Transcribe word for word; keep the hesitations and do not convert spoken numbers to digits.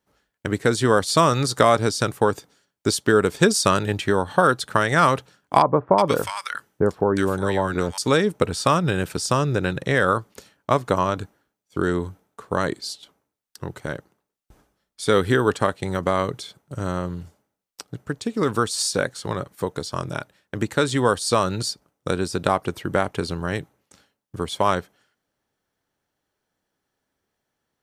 And because you are sons, God has sent forth the Spirit of his Son into your hearts, crying out, Abba, Father. Abba, Father. Therefore you Therefore are no longer no a slave, but a son, and if a son, then an heir of God through Christ. Okay. So here we're talking about um, in particular verse six. I want to focus on that. And because you are sons, that is adopted through baptism, right? Verse five.